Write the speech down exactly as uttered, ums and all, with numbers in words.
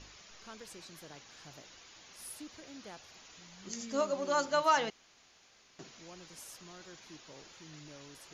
С кем я буду разговаривать?